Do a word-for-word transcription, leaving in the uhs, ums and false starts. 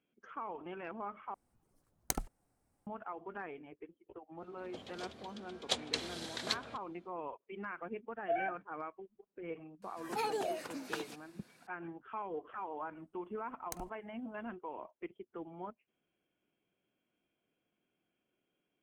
เข่านี่แหละเพราะเขาหมดเอาบ่ได้เนี่ยเป็นขี้ตมหมดเลยแต่ละครัวเรือนก็เป็นแบบนั้นหมดหน้าเข่านี่ก็ปีหน้าก็เฮ็ดบ่ได้แล้วถ้าว่าปุ๊บปุ๊บเป็นก็เอาลงเป็นเองมันอันเข้าเข้าอันตูที่ว่าเอามาไว้ในเรือนหั่นก็เป็นขี้ตมหมด